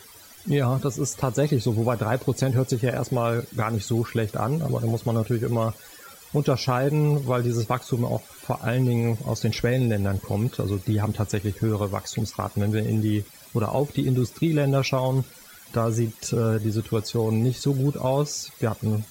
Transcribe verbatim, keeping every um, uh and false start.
Ja, das ist tatsächlich so, wobei drei Prozent hört sich ja erstmal gar nicht so schlecht an, aber da muss man natürlich immer unterscheiden, weil dieses Wachstum auch vor allen Dingen aus den Schwellenländern kommt. Also die haben tatsächlich höhere Wachstumsraten. Wenn wir in die oder auf die Industrieländer schauen, da sieht äh, die Situation nicht so gut aus. Wir hatten